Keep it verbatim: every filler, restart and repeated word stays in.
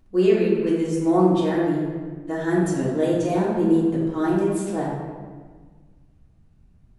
Wearied with his long journey, the hunter lay down beneath the pine and slept.